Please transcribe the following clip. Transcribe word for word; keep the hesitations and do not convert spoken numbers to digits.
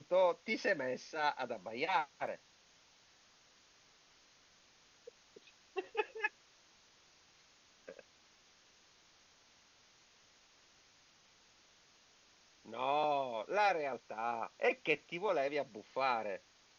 ti sei messa ad abbaiare. No, la realtà è che ti volevi abbuffare.